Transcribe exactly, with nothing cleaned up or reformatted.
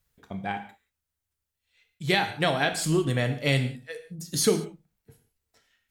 come back. Yeah, no, absolutely, man. And so